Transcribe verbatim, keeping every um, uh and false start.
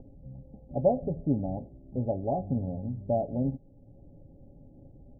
Above the sumac is a locking ring that links